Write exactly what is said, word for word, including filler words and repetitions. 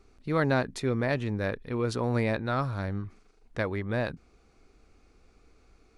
You are not to imagine that it was only at Nauheim that we met.